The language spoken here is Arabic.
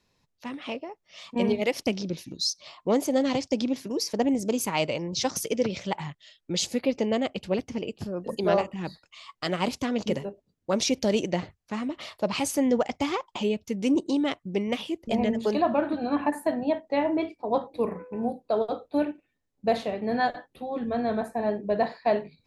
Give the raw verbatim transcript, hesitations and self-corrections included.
فاهم حاجه؟ اني مم. عرفت اجيب الفلوس. وانس ان انا عرفت اجيب الفلوس، فده بالنسبه لي سعاده، ان شخص قدر يخلقها. مش فكره ان انا اتولدت فلقيت في بقي معلقه بالظبط. ذهب. انا عرفت اعمل كده بالظبط. وامشي الطريق ده، فاهمه؟ فبحس ان وقتها هي بتديني قيمه من ناحيه ما هي ان انا كنت. المشكلة برضو ان انا حاسة ان هي بتعمل توتر، ريموت توتر بشع، ان انا طول ما انا مثلا بدخل